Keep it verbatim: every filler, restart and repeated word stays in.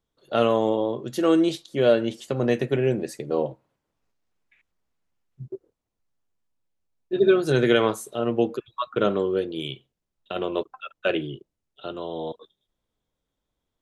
あの、うちのにひきはにひきとも寝てくれるんですけど、寝てくれます、寝てくれます。あの、僕の枕の上に、あの、乗っかったり、あの、